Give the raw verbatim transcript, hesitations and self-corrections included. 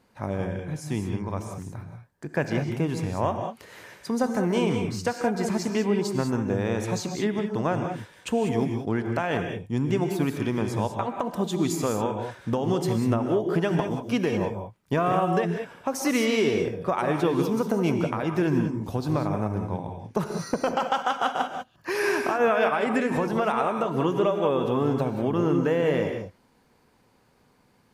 잘 할 수 있는 것 같습니다. 끝까지 함께 해주세요. 솜사탕님, 시작한 지 사십일 분이 지났는데 사십일 분 동안 초육 올 딸 윤디 목소리 들으면서 빵빵 터지고 있어요. 너무 재미나고 그냥 막 웃기대요. 야, 근데 확실히 그거 알죠? 그 솜사탕님, 그 아이들은 거짓말 안 하는 거. 아니, 아니, 아이들이 거짓말을 안 한다고 그러더라고요. 저는 잘 모르는데